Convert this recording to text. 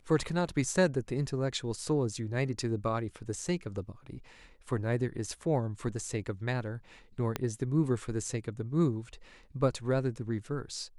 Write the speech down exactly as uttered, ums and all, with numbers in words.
For it cannot be said that the intellectual soul is united to the body for the sake of the body, for neither is form for the sake of matter, nor is the mover for the sake of the moved, but rather the reverse.